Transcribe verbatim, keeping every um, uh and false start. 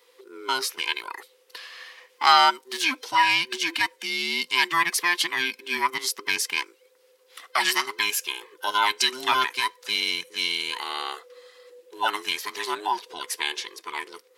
Mostly, anyway. Um, did you play, did you get the Android expansion, or do you have just the base game? I just have the base game, although I did not get the, the, uh, one of these, but there's like multiple expansions, but I looked,